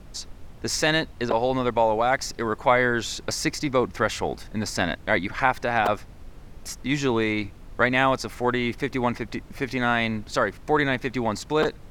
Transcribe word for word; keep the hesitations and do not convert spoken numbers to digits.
The Senate is a whole nother ball of wax. It requires a sixty vote threshold in the Senate. All right, you have to have, usually, right now it's a forty, fifty-one, fifty, fifty-nine, sorry, forty-nine fifty-one split.